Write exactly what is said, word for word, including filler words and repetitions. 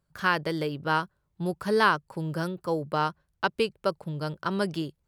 ꯃꯈꯥꯗ ꯂꯩꯕ ꯃꯨꯈꯂꯥ ꯈꯨꯡꯒꯪ ꯀꯧꯕ ꯑꯄꯤꯛꯄ ꯈꯨꯡꯒꯪ ꯑꯃꯒꯤ